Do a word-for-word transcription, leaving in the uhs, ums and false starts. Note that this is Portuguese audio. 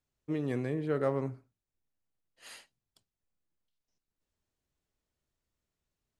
Menino, nem jogava.